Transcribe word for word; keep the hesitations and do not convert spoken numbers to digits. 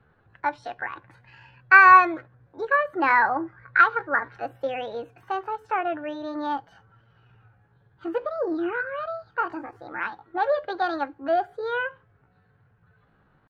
of Shipwrecked. Um, you guys know, I have loved this series since I started reading it. Has it been a year already? That doesn't seem right. Maybe at the beginning of this year?